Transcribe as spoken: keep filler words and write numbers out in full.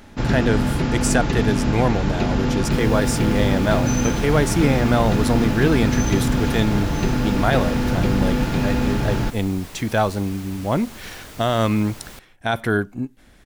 kind of accepted as normal now, which is K Y C A M L. But K Y C A M L was only really introduced within in my lifetime, like I, I, in two thousand one, um, after